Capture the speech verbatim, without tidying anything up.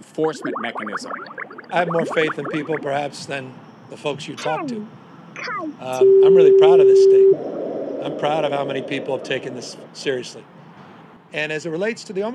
enforcement mechanism? I have more faith in people, perhaps, than the folks you talk to. Um, I'm really proud of this state. I'm proud of how many people have taken this seriously. And as it relates to the